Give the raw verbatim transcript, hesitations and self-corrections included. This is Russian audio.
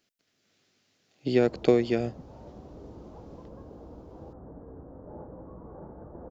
я кто я